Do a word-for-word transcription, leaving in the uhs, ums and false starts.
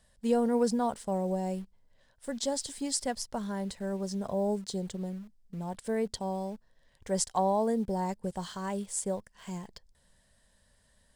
The owner was not far away, for just a few steps behind her was an old gentleman, not very tall, dressed all in black with a high silk hat.